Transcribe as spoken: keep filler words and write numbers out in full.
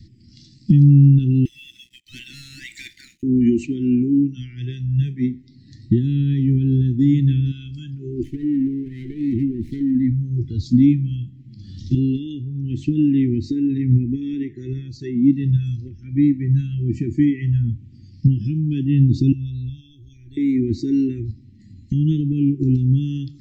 إن الله وملائكته يصلون على النبي يا أيها الذين آمنوا صلوا عليه وسلموا تسليما اللهم صل وسلم وبارك على سيدنا وحبيبنا وشفيعنا محمد صلى الله عليه وسلم. Honorable ulama,